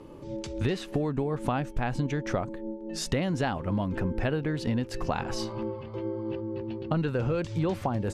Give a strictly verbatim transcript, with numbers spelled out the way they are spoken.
This four-door, five-passenger truck stands out among competitors in its class. Under the hood, you'll find a